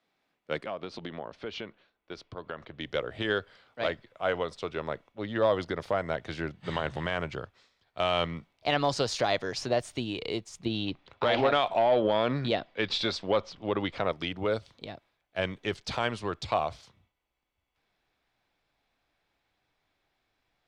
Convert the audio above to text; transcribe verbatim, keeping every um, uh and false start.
Like, oh, this will be more efficient. This program could be better here. Right. Like I once told you, I'm like, well, you're always going to find that because you're the mindful manager. Um, and I'm also a striver. So that's the, it's the, right. I we're have, not all one. Yeah. It's just what's, what do we kind of lead with? Yeah. And if times were tough,